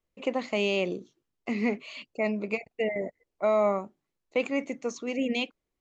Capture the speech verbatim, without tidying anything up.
كده خيال. كان بجد. اه. فكرة التصوير هناك